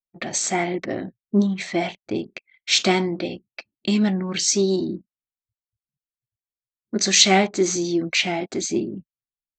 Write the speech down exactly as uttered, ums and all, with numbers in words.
dasselbe, nie fertig, ständig, immer nur sie. Und so schellte sie und schellte sie.